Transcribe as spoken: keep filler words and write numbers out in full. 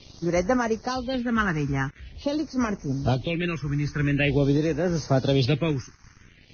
Lloret de Mar i Caldes de Malavella. Fèlix Martín. Actualment el subministrament d'aigua a Vidreres es fa a través de pous